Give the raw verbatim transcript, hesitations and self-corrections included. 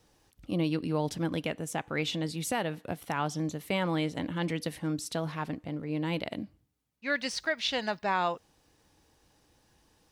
you know, you, you ultimately get the separation, as you said, of, of thousands of families and hundreds of whom still haven't been reunited. Your description about